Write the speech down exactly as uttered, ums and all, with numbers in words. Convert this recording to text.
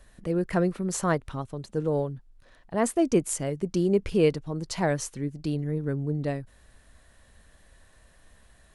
They were coming from a side path onto the lawn, and as they did so, the Dean appeared upon the terrace through the deanery room window.